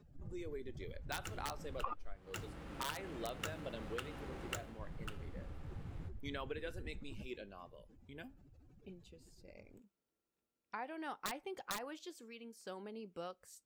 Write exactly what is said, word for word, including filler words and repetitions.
probably a way to do it. That's what I'll say about the triangles. Is I love them, but I'm waiting for them to get more innovative. You know, but it doesn't make me hate a novel, you know? Interesting. I don't know. I think I was just reading so many books